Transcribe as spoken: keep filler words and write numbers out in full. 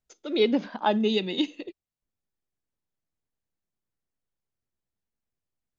Tuttum yedim anne yemeği.